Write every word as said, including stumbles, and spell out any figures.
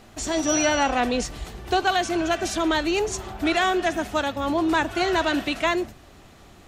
Sant Julià de Ramis. Tota la gent, nosaltres som a dins, miràvem des de fora com amb un martell, anàvem picant.